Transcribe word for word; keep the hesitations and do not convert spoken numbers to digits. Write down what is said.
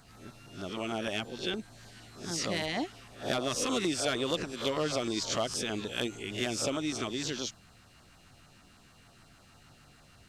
Another one out of Appleton. And okay. So, yeah, well, some of these, uh, you look at the doors on these trucks, and uh, again, some of these, now these are just